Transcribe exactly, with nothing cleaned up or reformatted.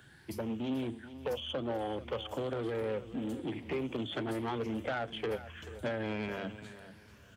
I bambini possono trascorrere il tempo insieme alle madri in carcere, eh,